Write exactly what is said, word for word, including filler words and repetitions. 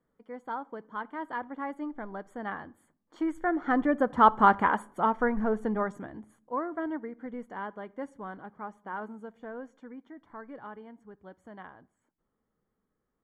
Yourself with podcast advertising from Libsyn Ads. Choose from hundreds of top podcasts offering host endorsements, or run a reproduced ad like this one across thousands of shows to reach your target audience with Libsyn Ads.